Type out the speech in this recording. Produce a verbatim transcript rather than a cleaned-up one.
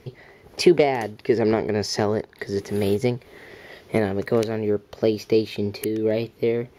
Too bad, because I'm not going to sell it, because it's amazing. And um, it goes on your PlayStation two right there.